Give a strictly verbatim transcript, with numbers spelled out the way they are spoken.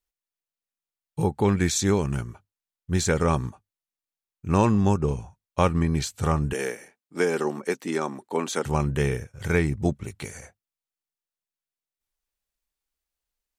O conditionem miseram non modo administrande verum etiam conservande rei publicae.